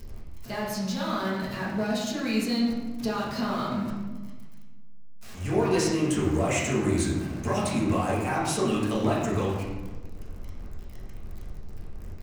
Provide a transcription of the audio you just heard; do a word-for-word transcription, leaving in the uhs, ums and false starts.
That's John at rush to reason dot com. You're listening to Rush to Reason, brought to you by Absolute Electrical.